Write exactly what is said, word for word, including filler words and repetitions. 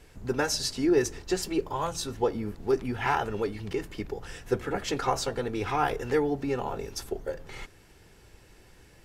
The message to you is just to be honest with what you what you have and what you can give people. The production costs aren't going to be high, and there will be an audience for it.